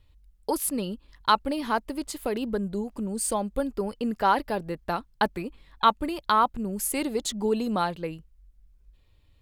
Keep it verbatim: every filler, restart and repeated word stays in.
ਉਸ ਨੇ ਆਪਣੇ ਹੱਥ ਵਿੱਚ ਫੜੀ ਬੰਦੂਕ ਨੂੰ ਸੌਂਪਣ ਤੋਂ ਇਨਕਾਰ ਕਰ ਦਿੱਤਾ ਅਤੇ ਆਪਣੇ ਆਪ ਨੂੰ ਸਿਰ ਵਿੱਚ ਗੋਲੀ ਮਾਰ ਲਈ।